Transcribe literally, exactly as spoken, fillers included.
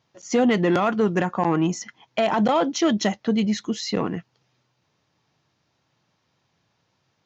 l'azione dell'Ordo Draconis è ad oggi oggetto di discussione.